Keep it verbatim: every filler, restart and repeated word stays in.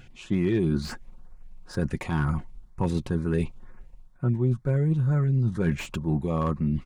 "She is," said the cow, positively, "and we've buried her in the vegetable garden."